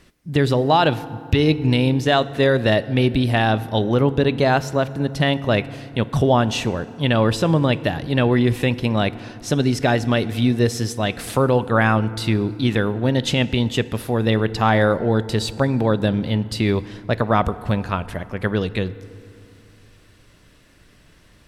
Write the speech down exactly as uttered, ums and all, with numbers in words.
there's a lot of big names out there that maybe have a little bit of gas left in the tank, like, you know, Kawan Short, you know, or someone like that, you know, where you're thinking like some of these guys might view this as like fertile ground to either win a championship before they retire or to springboard them into like a Robert Quinn contract, like a really good